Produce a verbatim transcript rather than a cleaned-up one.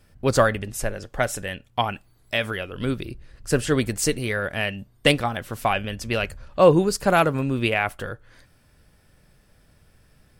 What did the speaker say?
what's already been set as a precedent on every other movie. Because I'm sure we could sit here and think on it for five minutes and be like, oh, who was cut out of a movie after?